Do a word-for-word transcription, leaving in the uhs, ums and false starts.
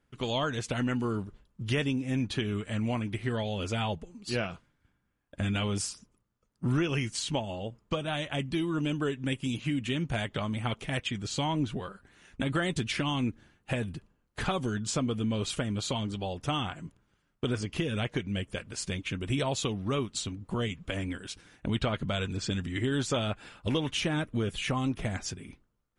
artist I remember getting into and wanting to hear all his albums. Yeah. And I was really small, but I, I do remember it making a huge impact on me, how catchy the songs were. Now, granted, Sean had covered some of the most famous songs of all time, but as a kid, I couldn't make that distinction. But he also wrote some great bangers, and we talk about it in this interview. Here's uh, a little chat with Shaun Cassidy.